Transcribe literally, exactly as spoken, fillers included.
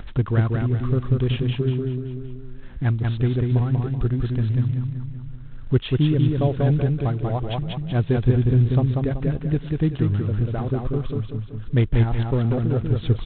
the gravity of her condition grew, and the state of mind it produced in him, which he himself ended by watching, as if it had been some definite disfigurement of his outer person, may pass for another of his